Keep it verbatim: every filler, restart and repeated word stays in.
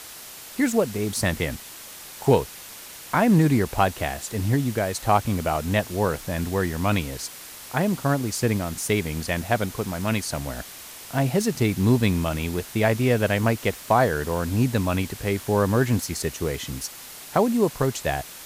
Here's what Dave sent in. Quote, I'm new to your podcast and hear you guys talking about net worth and where your money is. I am currently sitting on savings and haven't put my money somewhere. I hesitate moving money with the idea that I might get fired or need the money to pay for emergency situations. How would you approach that?